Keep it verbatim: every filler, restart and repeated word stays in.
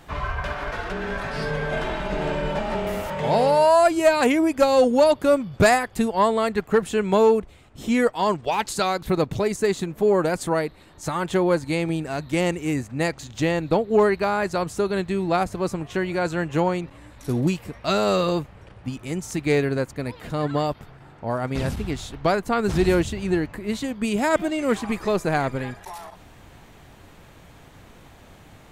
Oh yeah, here we go. Welcome back to online decryption mode here on Watch Dogs for the PlayStation four. That's right, Sancho West Gaming again is next gen. Don't worry guys, I'm still gonna do Last of Us. I'm sure you guys are enjoying the week of the Instigator that's gonna come up, or I mean I think it should, by the time this video it should either it should be happening or it should be close to happening.